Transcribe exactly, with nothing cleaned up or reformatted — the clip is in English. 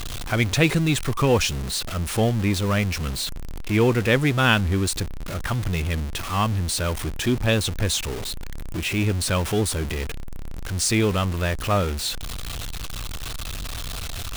Having taken these precautions and formed these arrangements, he ordered every man who was to accompany him to arm himself with two pairs of pistols, which he himself also did, concealed under their clothes.